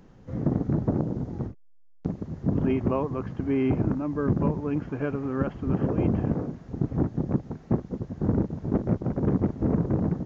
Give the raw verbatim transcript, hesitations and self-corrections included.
The lead boat looks to be a number of boat lengths ahead of the rest of the fleet.